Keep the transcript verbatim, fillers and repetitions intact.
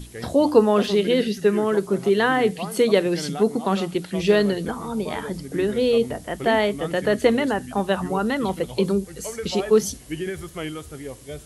trop comment gérer justement le côté-là. Et puis tu sais, il y avait aussi beaucoup quand j'étais plus jeune, non mais arrête de pleurer, ta ta ta, et ta ta ta, tu sais, même envers moi-même en fait. Et donc j'ai aussi